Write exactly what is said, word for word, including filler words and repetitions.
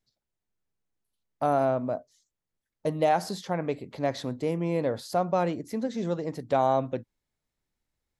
Um, and Nasa's trying to make a connection with Damien or somebody. It seems like she's really into Dom, but